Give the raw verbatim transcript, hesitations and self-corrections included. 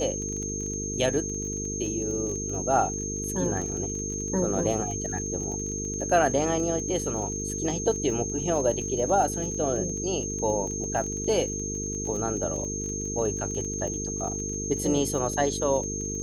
やるっていうのが好きなんよね、うん、その恋愛じゃなくても。だから恋愛においてその好きな人っていう目標ができれば、その人にこう向かってこうなんだろう追いかけたりとか、別にその最初